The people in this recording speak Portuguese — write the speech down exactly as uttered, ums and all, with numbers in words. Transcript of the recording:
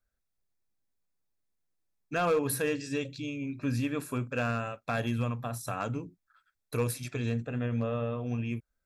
Não, eu só ia dizer que, inclusive, eu fui para Paris o ano passado, trouxe de presente para minha irmã um livro